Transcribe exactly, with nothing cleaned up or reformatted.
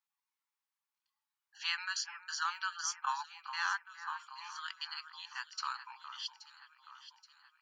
Wir müssen besonderes Augenmerk auf unsere Energieerzeugung richten.